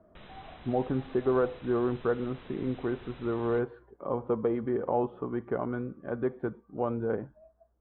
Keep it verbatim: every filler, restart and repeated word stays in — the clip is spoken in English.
Smoking cigarettes during pregnancy increases the risk of the baby also becoming addicted one day.